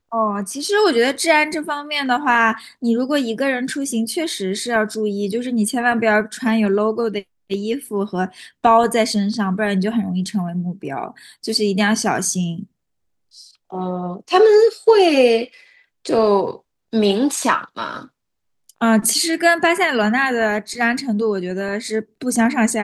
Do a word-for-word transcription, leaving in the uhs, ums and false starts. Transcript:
哦，其实我觉得治安这方面的话，你如果一个人出行，确实是要注意，就是你千万不要穿有 logo 的衣服和包在身上，不然你就很容易成为目标，就是一定要小心。哦，他们会就明抢吗？啊、其实跟巴塞罗那的治安程度，我觉得是不相上下